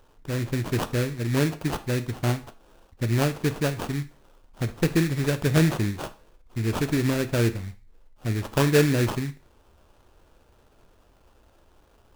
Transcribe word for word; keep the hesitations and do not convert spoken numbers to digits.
San Francisco and once displayed the fact that Knights's reaction had thickened his apprehensions in the city of Manitoba, and his condemnation